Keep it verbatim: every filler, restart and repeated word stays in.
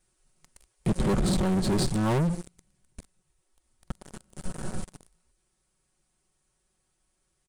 It works like this now.